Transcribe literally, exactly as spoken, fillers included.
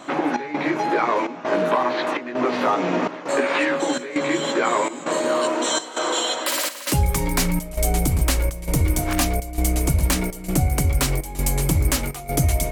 who laid him down and basked him in the sun, and you who laid him down.